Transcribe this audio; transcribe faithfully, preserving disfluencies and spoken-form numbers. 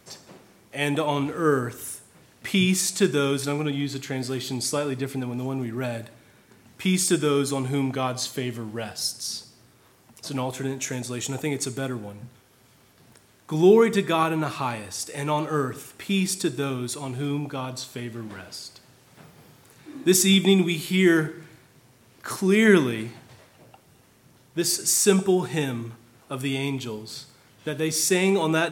and on earth, peace to those, and I'm going to use a translation slightly different than the one we read, peace to those on whom God's favor rests. It's an alternate translation. I think it's a better one. Glory to God in the highest, and on earth, peace to those on whom God's favor rests. This evening we hear clearly this simple hymn of the angels that they sang on that